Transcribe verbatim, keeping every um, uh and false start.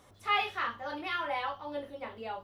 ใช่ค่ะแต่ตอนนี้ไม่เอาแล้วเอาเงินคืนอย่างเดียว